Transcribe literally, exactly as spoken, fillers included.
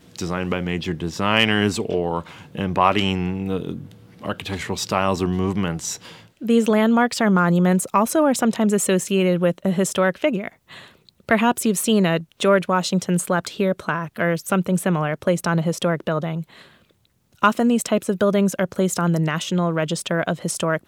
designed by major designers or embodying the architectural styles or movements. These landmarks or monuments also are sometimes associated with a historic figure. Perhaps you've seen a George Washington slept here plaque or something similar placed on a historic building. Often these types of buildings are placed on the National Register of Historic